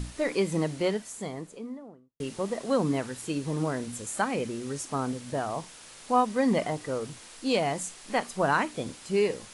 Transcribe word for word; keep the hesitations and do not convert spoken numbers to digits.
There isn't a bit of sense in knowing people that we'll never see when we're in society, responded Belle, while Brenda echoed, yes, that's what I think, too.